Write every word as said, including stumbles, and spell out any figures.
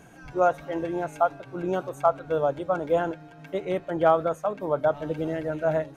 ਜੋ ਇਸ ਪਿੰਡ ਦੀਆਂ सत्त कुलियां तो सत्त दरवाजे बन गए हैं। तो यह पंजाब का सब तो वड्डा पिंड गिनिया जाता है।